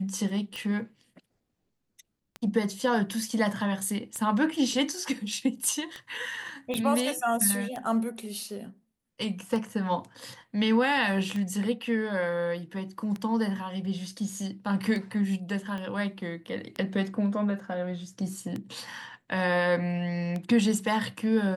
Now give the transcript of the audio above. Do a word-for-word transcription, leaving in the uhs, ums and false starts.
dirais que il peut être fier de tout ce qu'il a traversé. C'est un peu cliché tout ce que je vais dire, Et je pense que mais c'est un euh, sujet un peu cliché. exactement. Mais ouais, euh, je lui dirais que euh, il peut être content d'être arrivé jusqu'ici. Enfin, que, que je- d'être arri- ouais, que qu'elle elle peut être contente d'être arrivée jusqu'ici. Euh, que j'espère que